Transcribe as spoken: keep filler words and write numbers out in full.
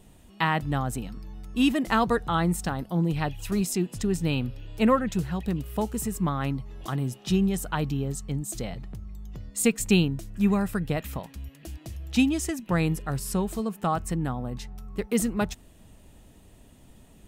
ad nauseum. Even Albert Einstein only had three suits to his name in order to help him focus his mind on his genius ideas instead. sixteen. You are forgetful. Geniuses' brains are so full of thoughts and knowledge, there isn't much